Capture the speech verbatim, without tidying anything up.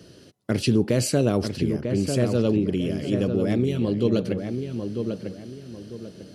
Arxiduquessa d'Àustria, princesa d'Hongria i de Bohèmia amb el doble tractament.